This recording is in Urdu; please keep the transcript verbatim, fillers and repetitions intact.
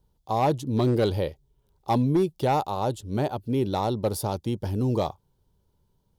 آج منگل ہے، امّی کیا آج میں اپنی لال برساتی پہنوں گا؟